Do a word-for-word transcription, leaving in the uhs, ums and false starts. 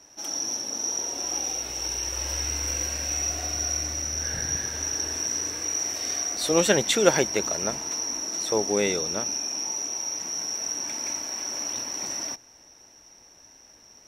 その下にチュール入ってるからな、総合栄養な。